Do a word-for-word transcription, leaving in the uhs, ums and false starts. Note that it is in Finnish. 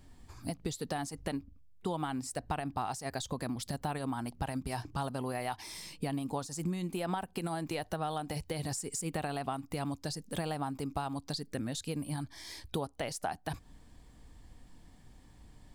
Että pystytään sitten tuomaan sitä parempaa asiakaskokemusta ja tarjoamaan niitä parempia palveluja ja, ja niin kuin on se sitten myynti ja markkinointi, että tavallaan te, tehdä siitä relevanttia, mutta sitten relevantimpaa, mutta sitten myöskin ihan tuotteista, että